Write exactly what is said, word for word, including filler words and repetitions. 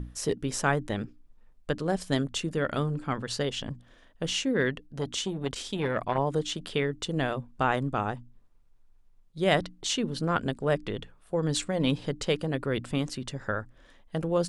sit beside them, but left them to their own conversation, assured that she would hear all that she cared to know by and by. Yet she was not neglected, for Miss Rennie had taken a great fancy to her, and was